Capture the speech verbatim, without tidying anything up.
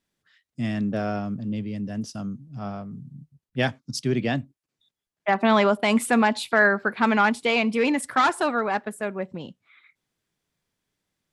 and um, and maybe and then some. Um, yeah, let's do it again. Definitely. Well, thanks so much for for coming on today and doing this crossover episode with me.